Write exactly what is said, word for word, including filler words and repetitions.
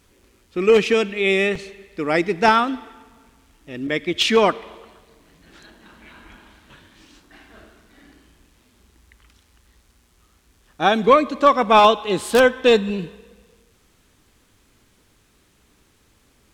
Solution is to write it down and make it short. I'm going to talk about a certain